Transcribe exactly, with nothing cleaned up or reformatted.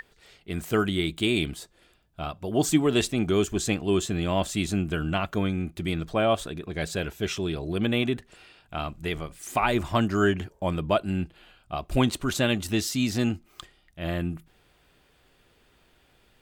in thirty-eight games. Uh, but we'll see where this thing goes with Saint Louis in the offseason. They're not going to be in the playoffs, like, like I said, officially eliminated. Uh, they have a five hundred on the button uh, points percentage this season. And